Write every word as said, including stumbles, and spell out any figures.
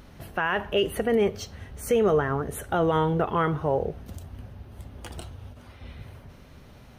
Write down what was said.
five eighths of an inch seam allowance along the armhole.